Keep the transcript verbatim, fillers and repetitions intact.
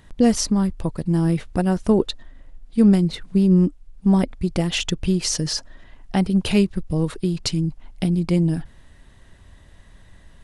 Bless my pocket knife, but I thought you meant we m might be dashed to pieces and incapable of eating any dinner.